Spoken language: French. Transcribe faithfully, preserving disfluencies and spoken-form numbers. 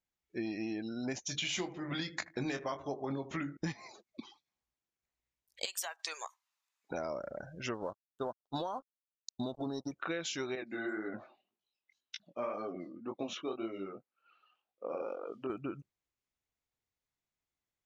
et l'institution publique n'est pas propre non plus. Exactement. Ah ouais, ouais, je vois. Donc, moi, mon premier décret serait de, euh, de construire de, euh, de, de